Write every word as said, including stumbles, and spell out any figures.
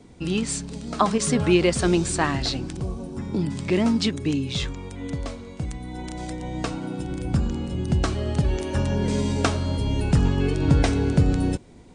Feliz ao receber essa mensagem. Um grande beijo.